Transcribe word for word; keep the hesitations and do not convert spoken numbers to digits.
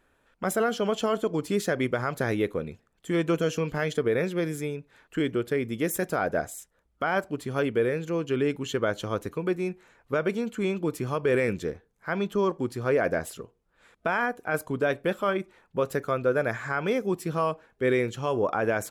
مثلا شما چهار تا قوطی شبیه به هم تهیه کنین. توی دو تاشون پنج تا برنج بریزین، توی دو تای دیگه سه تا عدس. بعد قوطی‌های برنج رو جلوی گوش بچه‌ها تکون بدین و بگین توی این قوطی‌ها برنجه. همینطور قوطی‌های عدس رو. بعد از کودک بخواید با تکان دادن همه قوطی‌ها برنج‌ها و عدس‌ها